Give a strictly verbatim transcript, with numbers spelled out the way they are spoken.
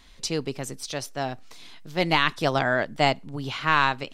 too, because it's just the vernacular that we have